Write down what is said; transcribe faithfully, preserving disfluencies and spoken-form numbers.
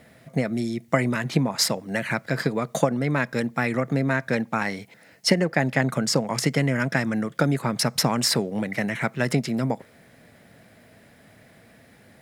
เนี่ยมีปริมาณที่เหมาะสมนะครับก็คือว่าคนไม่มากเกินไปรถไม่มากเกินไปเช่นเดียวกันการขนส่งออกซิเจนในร่างกายมนุษย์ก็มีความซับซ้อนสูงเหมือนกันนะครับแล้วจริงๆต้องบอก